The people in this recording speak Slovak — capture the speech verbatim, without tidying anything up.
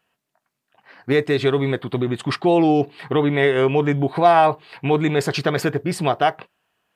Viete, že robíme túto biblickú školu, robíme modlitbu chvál, modlíme sa, čítame Sväté písmo a tak.